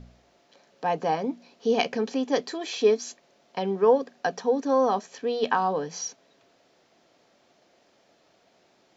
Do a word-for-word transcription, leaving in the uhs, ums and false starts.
By then he had completed two shifts and rowed a total of three hours